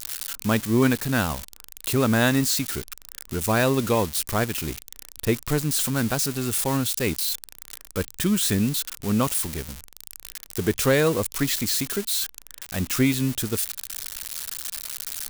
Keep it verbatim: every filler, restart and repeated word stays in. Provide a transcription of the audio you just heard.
might ruin a canal, kill a man in secret, revile the gods privately, take presents from ambassadors of foreign states. But two sins were not forgiven: the betrayal of priestly secrets and treason to the